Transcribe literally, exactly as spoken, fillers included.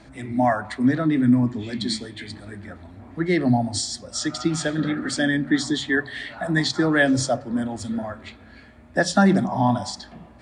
in March when they don't even know what the legislature is going to give them. We gave them almost, what, sixteen, seventeen percent increase this year, and they still ran the supplementals in March. That's not even honest.